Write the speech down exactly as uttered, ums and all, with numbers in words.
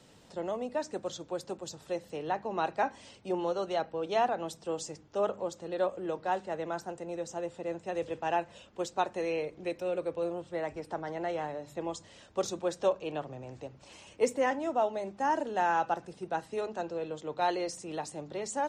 gastronómicas que, por supuesto, pues ofrece la comarca y un modo de apoyar a nuestro sector hostelero local, que además han tenido esa deferencia de preparar pues parte de, de todo lo que podemos ver aquí esta mañana, y agradecemos, por supuesto, enormemente. Este año va a aumentar la participación tanto de los locales y las empresas